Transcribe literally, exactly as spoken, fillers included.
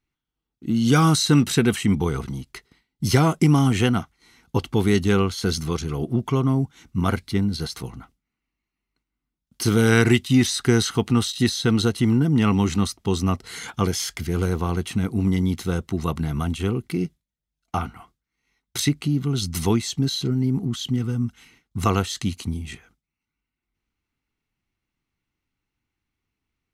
Já jsem především bojovník. Já i má žena, odpověděl se zdvořilou úklonou Martin ze Stvolna. Tvé rytířské schopnosti jsem zatím neměl možnost poznat, ale skvělé válečné umění tvé půvabné manželky? Ano, přikývl s dvojsmyslným úsměvem valašský kníže.